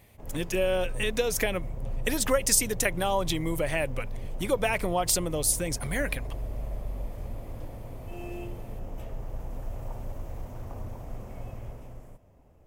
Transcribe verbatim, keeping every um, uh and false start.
It, uh, it does kind of... It is great to see the technology move ahead, but you go back and watch some of those things. American...